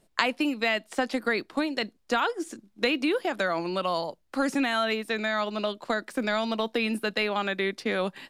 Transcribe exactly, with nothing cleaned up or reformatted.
I think that's such a great point that dogs, they do have their own little personalities and their own little quirks and their own little things that they want to do too.